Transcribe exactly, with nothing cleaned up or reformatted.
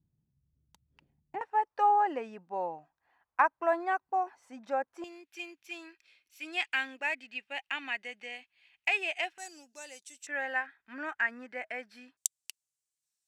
Eƒe towo le yibɔ. Akplɔ nyakpɔ si dzɔ tititi si nye aŋgbaɖiɖi ƒe amadede eye eƒe nugbɔ le tsɔtsrɔe la mlɔ anyi ɖe edzi.